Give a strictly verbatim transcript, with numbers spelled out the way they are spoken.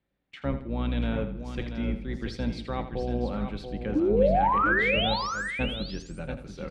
Trump won in a sixty-three percent straw poll uh, just because only MAGA heads showed up. That's the gist of that episode.